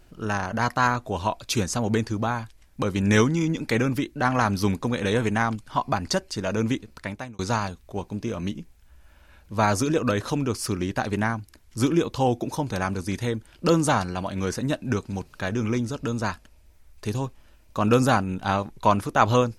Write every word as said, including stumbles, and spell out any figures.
là data của họ chuyển sang một bên thứ ba. Bởi vì nếu như những cái đơn vị đang làm dùng công nghệ đấy ở Việt Nam, họ bản chất chỉ là đơn vị cánh tay nối dài của công ty ở Mỹ. Và dữ liệu đấy không được xử lý tại Việt Nam. Dữ liệu thô cũng không thể làm được gì thêm. Đơn giản là mọi người sẽ nhận được một cái đường link rất đơn giản. Thế thôi. Còn đơn giản, à, còn phức tạp hơn